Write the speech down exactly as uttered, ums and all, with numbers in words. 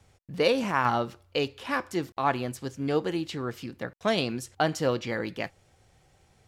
They have a captive audience with nobody to refute their claims until Jerry gets